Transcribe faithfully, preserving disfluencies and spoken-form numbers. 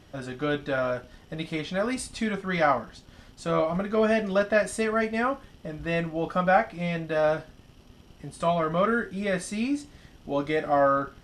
as a good uh, indication, at least two to three hours. So I'm going to go ahead and let that sit right now, and then we'll come back and uh, install our motor, E S Cs. We'll get our